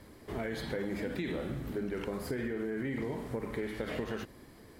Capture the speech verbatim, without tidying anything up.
a esta iniciativa, ¿no?, dende o Concello de Vigo, porque estas cosas